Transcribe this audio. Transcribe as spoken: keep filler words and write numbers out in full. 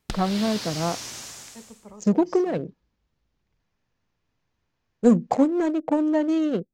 考えたら、えっと、プロすごセスくない？うん、こんなにこんなに